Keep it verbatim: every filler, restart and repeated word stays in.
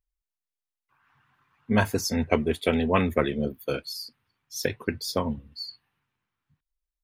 Matheson published only one volume of verse, "Sacred Songs".